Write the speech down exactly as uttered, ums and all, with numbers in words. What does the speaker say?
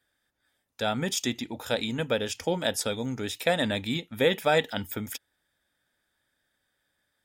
Damit steht die Ukraine bei der Stromerzeugung durch Kernenergie weltweit an fünfter